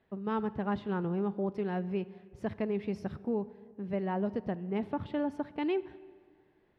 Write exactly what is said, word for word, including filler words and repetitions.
מה המטרה שלנו? אם אנחנו רוצים להביא שחקנים שישחקו ולהעלות את הנפח של השחקנים,